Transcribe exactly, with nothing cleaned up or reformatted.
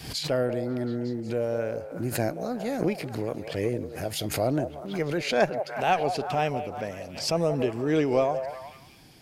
starting, and uh, we thought, well, yeah, we could go out and play and have some fun and give it a shot. That was the time of the band. Some of them did really well.